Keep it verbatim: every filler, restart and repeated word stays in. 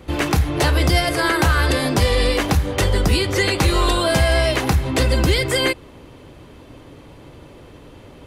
Every day's a holiday. Let the beat take you away. Let the beat take